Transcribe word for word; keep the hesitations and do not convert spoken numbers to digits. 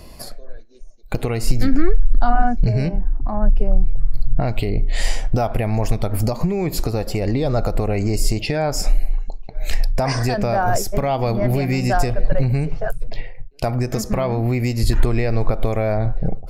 которая сидит. Окей, окей. Окей. Да, прям можно так вдохнуть, сказать «я Лена», которая есть сейчас. Там где-то да, справа я, я вы Лена, видите... Да, угу. Там где-то угу. справа вы видите ту Лену, которая